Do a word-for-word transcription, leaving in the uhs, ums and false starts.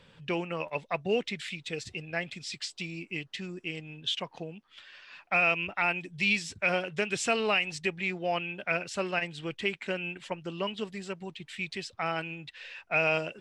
donor of aborted fetus in nineteen sixty-two in Stockholm. Um, and these, uh, then the cell lines, W one uh, cell lines were taken from the lungs of these aborted fetus, and uh,